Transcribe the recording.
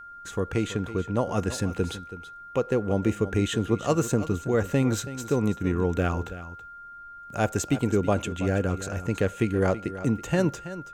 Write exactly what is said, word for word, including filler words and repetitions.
for a patient with no other symptoms, but there won't be for patients with other symptoms where things still need to be rolled out. After speaking to a bunch of G I docs, I think I figured out the intent